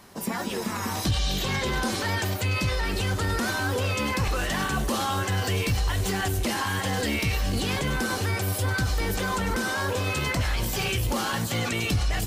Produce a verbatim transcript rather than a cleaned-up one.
Tell you how. Can't help but feel like you belong here, but I wanna leave, I just gotta leave. You know that something's going wrong here, and she's watching me. That's